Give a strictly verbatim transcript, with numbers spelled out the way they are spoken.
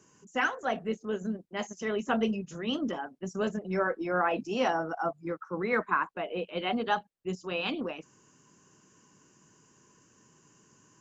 sounds like this wasn't necessarily something you dreamed of. This wasn't your, your idea of, of your career path, but it, it ended up this way anyway.